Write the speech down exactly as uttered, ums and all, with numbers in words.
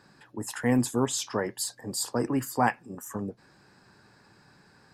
with transverse stripes and slightly flattened from the